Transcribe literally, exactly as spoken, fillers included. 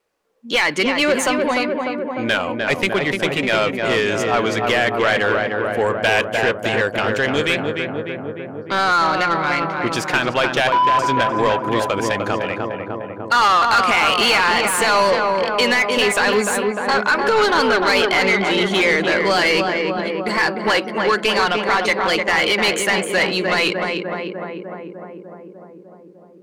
Yeah, didn't yeah, you at some you point? point? No, no, I think no, what I you're think thinking of is I was a gag writer for Bad Trip, the Eric Andre movie. Oh, never mind. Which is kind of like Jack in That World, produced by the same company. Oh, okay, yeah. So in that case, I was I'm going on the right energy here. That like have like working on a project like that, it makes sense that you might.